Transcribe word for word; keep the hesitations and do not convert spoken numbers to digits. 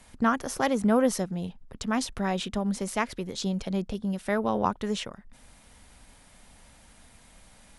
not the slightest notice of me, but to my surprise she told Missus Saxby that she intended taking a farewell walk to the shore.